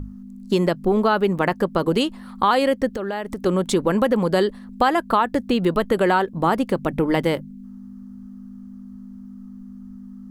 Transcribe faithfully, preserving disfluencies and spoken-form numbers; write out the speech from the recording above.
இந்த பூங்காவின் வடக்குப் பகுதி ஆயிரத்து தொள்ளாயிரத்து தொண்ணூற்றி ஒன்பது முதல் பல காட்டுத்தீ விபத்துகளால் பாதிக்கப்பட்டுள்ளது.